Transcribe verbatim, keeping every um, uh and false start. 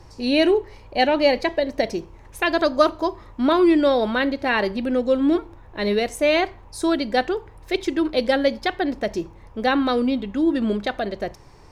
yeru e rogere capanɗe tati sagato gorko mawninowo manditare jibinogol mum anniversaire soodi gato fecci ɗum e galleji capanɗe tati ngam mawninde duuɓi mum capanɗe tati